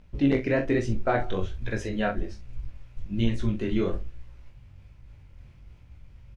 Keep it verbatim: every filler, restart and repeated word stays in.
tiene cráteres impactos reseñables, ni en su interior.